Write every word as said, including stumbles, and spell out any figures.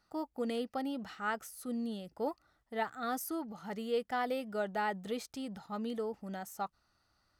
को कुनै पनि भाग सुन्निएको र आँसु भरिएकाले गर्दा दृष्टि धमिलो हुन सक्छ।